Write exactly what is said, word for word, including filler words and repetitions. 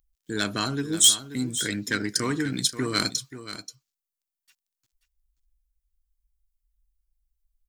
La Walrus entra in territorio inesplorato.